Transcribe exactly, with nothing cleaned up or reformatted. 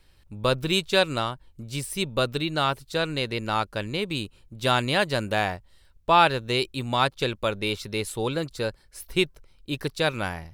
बद्री झरना, जिसी बद्रीनाथ झरने दे नांऽ कन्नै बी जानेआ जंदा ऐ, भारत दे हिमाचल प्रदेश दे सोलन च स्थित इक झरना ऐ।